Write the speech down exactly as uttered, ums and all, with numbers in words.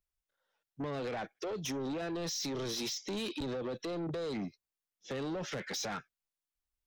Malgrat tot, Juliana s'hi resistí i debaté amb ell, fent-lo fracassar.